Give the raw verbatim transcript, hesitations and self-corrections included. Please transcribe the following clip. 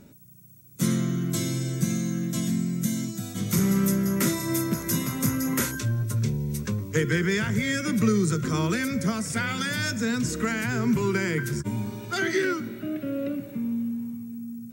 Hey baby, I hear the blues are calling, toss salads and scrambled eggs. Thank you.